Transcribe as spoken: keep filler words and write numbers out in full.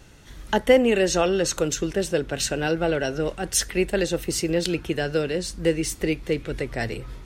Atén i resol les consultes del personal valorador adscrit a les oficines liquidadores de districte hipotecari.